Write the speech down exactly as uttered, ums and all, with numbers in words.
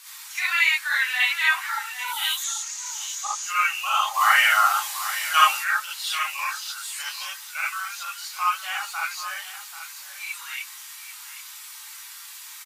You ain't for today, no for today. I'm doing well. I, uh, I'm here with some participant members of this podcast, I'd say. Easily.